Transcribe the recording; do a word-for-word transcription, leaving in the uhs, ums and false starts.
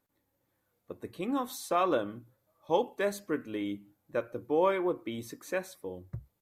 But the king of Salem hoped desperately that the boy would be successful.